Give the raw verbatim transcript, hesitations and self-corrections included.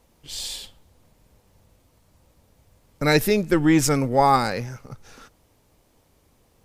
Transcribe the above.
And I think the reason why